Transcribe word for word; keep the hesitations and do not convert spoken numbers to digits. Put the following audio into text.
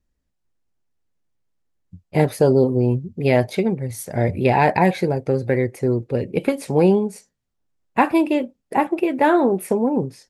Absolutely. Yeah, chicken breasts are, yeah, I, I actually like those better too. But if it's wings, I can get I can get down with some wings.